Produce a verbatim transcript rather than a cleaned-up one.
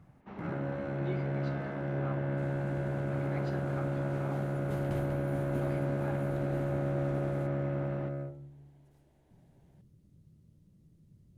นี่คือแอคชั่นคัทของเราแอคชั่นคัทของเราเราเห็นไหม